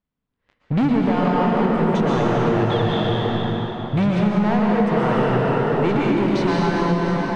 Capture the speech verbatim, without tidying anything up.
Bir ilahın hüküm şairler, bir yüzlerle tarih, deli geçen